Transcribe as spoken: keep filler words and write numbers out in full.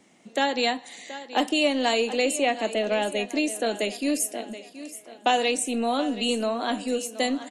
aquí en la Iglesia Catedral de Cristo de Houston. Padre Simón vino a Houston